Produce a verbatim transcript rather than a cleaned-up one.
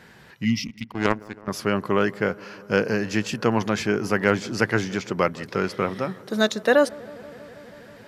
Już oczekujących na swoją kolejkę e, e, dzieci, to można się zagazić, zakazić jeszcze bardziej. To jest prawda? To znaczy teraz